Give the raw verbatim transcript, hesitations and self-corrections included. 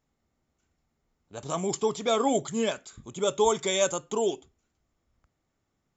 да потому что у тебя рук нет у тебя только этот труд